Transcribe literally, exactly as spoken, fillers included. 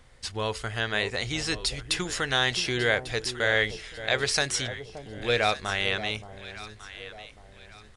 as well for him. I, he's a two, two for nine shooter at Pittsburgh ever since he lit up Miami.